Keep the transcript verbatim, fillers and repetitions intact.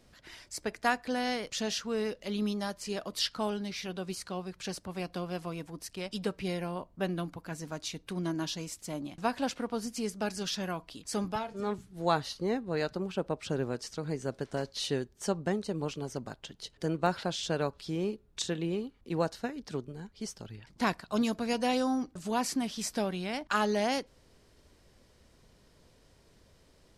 Spektakle przeszły eliminacje od szkolnych, środowiskowych, przez powiatowe, wojewódzkie i dopiero będą pokazywać się tu na naszej scenie. Wachlarz propozycji jest bardzo szeroki. Są bardzo... No właśnie, bo ja to muszę poprzerywać trochę i zapytać, co będzie można zobaczyć. Ten wachlarz szeroki, czyli i łatwe, i trudne historie. Tak, oni opowiadają własne historie, ale